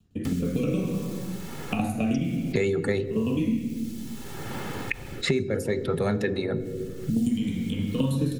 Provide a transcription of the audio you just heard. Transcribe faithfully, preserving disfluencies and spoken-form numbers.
¿De acuerdo? Hasta ahí. Ok, ok. ¿Todo bien? Sí, perfecto, todo entendido. Muy bien. Entonces,